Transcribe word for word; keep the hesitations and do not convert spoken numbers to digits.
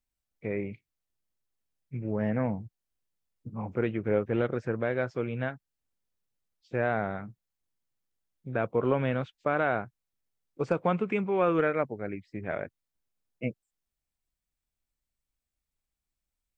Ok, bueno, no, pero yo creo que la reserva de gasolina, o sea, da por lo menos para, o sea, ¿cuánto tiempo va a durar el apocalipsis? A ver. Eh,